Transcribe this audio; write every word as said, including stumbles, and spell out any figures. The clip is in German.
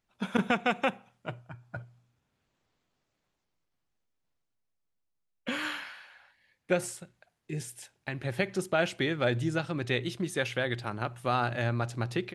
Das ist ein perfektes Beispiel, weil die Sache, mit der ich mich sehr schwer getan habe, war äh, Mathematik.